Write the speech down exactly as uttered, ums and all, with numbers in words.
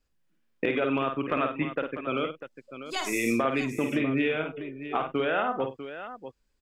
également à tout fanatique, ça c'est ça. Et m'a dit son plaisir à toi.